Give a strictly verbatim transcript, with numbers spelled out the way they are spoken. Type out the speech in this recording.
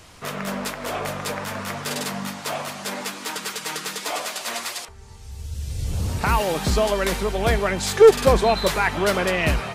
Powell accelerating through the lane, running scoop, goes off the back rim and in.